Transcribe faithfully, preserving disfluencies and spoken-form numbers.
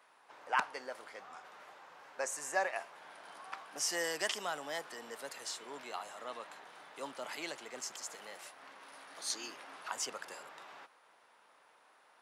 العبد لله في الخدمه. بس الزرقاء. بس جات لي معلومات ان فتحي السروجي هيهربك يوم ترحيلك لجلسه استئناف. بصي هنسيبك تهرب.